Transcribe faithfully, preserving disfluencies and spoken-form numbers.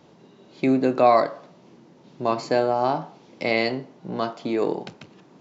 Hildegard Marcella and Matteo